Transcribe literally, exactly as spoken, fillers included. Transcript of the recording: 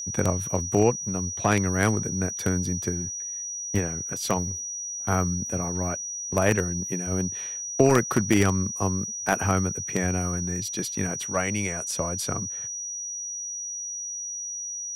that I've I've bought, and I'm playing around with it, and that turns into, you know, a song um, that I write later, and you know, and or it could be I'm I'm at home at the piano and there's just, you know, it's raining outside, so I'm